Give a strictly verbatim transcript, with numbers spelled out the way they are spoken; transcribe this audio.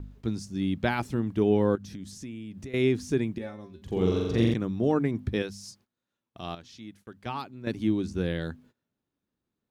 opens the bathroom door to see Dave sitting down on the toilet, taking a morning piss. Uh, she had forgotten that he was there.